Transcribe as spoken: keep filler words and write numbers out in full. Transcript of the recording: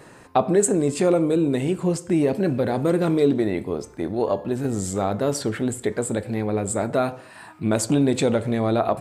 अपने से नीचे वाला मेल नहीं खोजती, अपने बराबर का मेल भी नहीं खोजती। वो अपने से ज़्यादा सोशल स्टेटस रखने वाला, ज़्यादा मैस्कुलिन नेचर रखने वाला,